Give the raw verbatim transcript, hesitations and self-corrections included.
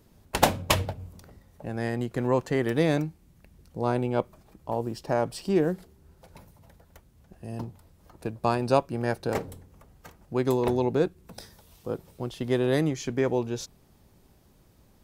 And then you can rotate it in, lining up all these tabs here. And if it binds up, you may have to wiggle it a little bit. But once you get it in, you should be able to just